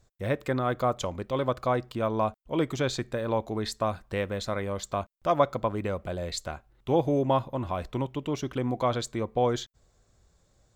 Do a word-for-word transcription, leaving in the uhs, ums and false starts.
Ja hetken aikaa zombit olivat kaikkialla, oli kyse sitten elokuvista, T V-sarjoista tai vaikkapa videopeleistä. Tuo huuma on haihtunut tutusyklin mukaisesti jo pois,